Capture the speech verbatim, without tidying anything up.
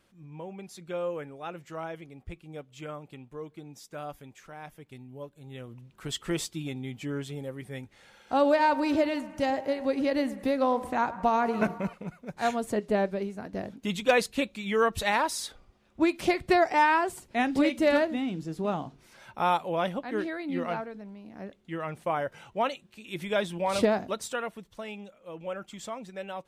moments ago, and a lot of driving and picking up junk and broken stuff and traffic and, and you know, Chris Christie in New Jersey and everything. Oh yeah, we hit his dead. We hit his big old fat body. I almost said dead, but he's not dead. Did you guys kick Europe's ass? We kicked their ass, and we take did names as well. Uh, well, I hope I'm you're, hearing you you're louder on, than me. I, you're on fire. Why don't, if you guys want to, let's start off with playing uh, one or two songs, and then I'll